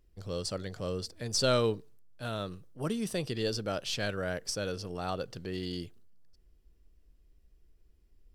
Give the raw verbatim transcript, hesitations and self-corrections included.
and closed, started and closed. And so um, what do you think it is about Shadrax that has allowed it to be